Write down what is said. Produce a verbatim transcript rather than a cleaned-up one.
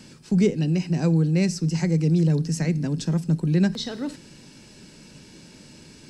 فوجئنا ان احنا اول ناس، ودي حاجه جميله وتسعدنا وتشرفنا كلنا.